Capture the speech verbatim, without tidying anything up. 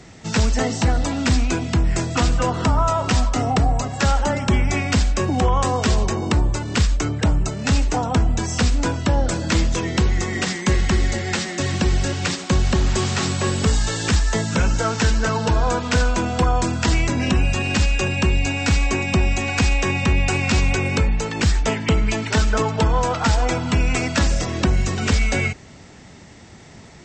不再想你，装作毫不在意。哦，让你放心的离去。难道真的我能忘记你？你明明看到我爱你的心。